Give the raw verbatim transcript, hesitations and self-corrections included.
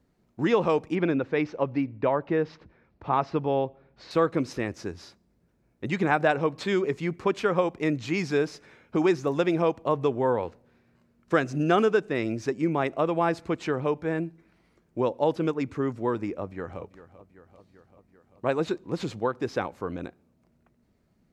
Real hope even in the face of the darkest possible circumstances. And you can have that hope too if you put your hope in Jesus, who is the living hope of the world. Friends, none of the things that you might otherwise put your hope in will ultimately prove worthy of your hope. Right? Let's just, let's just work this out for a minute.